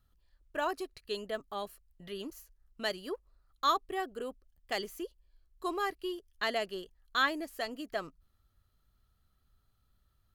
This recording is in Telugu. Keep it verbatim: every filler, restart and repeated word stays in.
ప్రాజెక్ట్ కింగ్డమ్ ఆఫ్ డ్రీమ్స్ మరియు ఆప్రా గ్రూప్ కలిసి కుమార్కి అలాగే ఆయన సంగీతం